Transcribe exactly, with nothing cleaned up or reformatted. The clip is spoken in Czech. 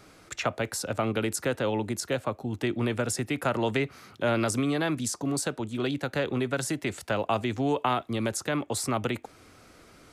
Čapek z Evangelické teologické fakulty Univerzity Karlovy. Na zmíněném výzkumu se podílejí také univerzity v Tel Avivu a německém Osnabrücku.